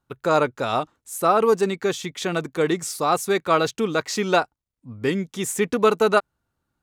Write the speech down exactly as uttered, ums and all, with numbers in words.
ಸರ್ಕಾರಕ್ಕ ಸಾರ್ವಜನಿಕ ಶಿಕ್ಷಣದ್ ಕಡಿಗ್ ಸಾಸ್ವೆ ಕಾಳಷ್ಟೂ ಲಕ್ಷಿಲ್ಲಾ, ಬೆಂಕಿ ಸಿಟ್ ಬರ್ತದ.